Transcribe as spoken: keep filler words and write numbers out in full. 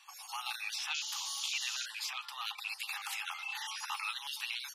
Ocupa la del salto. Quiere dar el salto a la política nacional. Hablaremos de ello.